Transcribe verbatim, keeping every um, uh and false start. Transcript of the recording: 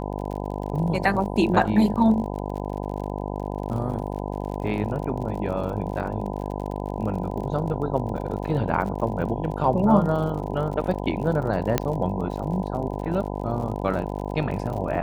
Đúng người ta có bị bận hay không. À, thì nói chung là giờ hiện tại mình cũng sống trong cái công nghệ cái thời đại mà công nghệ bốn chấm không nó, nó nó nó phát triển đó, nên là đa số mọi người sống sau cái lớp uh, gọi là cái mạng xã hội